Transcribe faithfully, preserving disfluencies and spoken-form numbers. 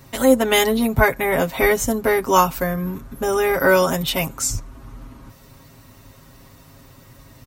Currently the managing partner of Harrisonburg law firm Miller, Earle and Shanks.